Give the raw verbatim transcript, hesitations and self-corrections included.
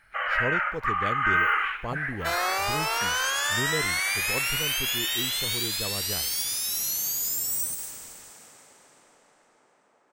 সড়কপথে ব্যান্ডেল, পান্ডুয়া, বৈঁচি, মেমারি ও বর্ধমান থেকে এই শহরে যাওয়া যায়।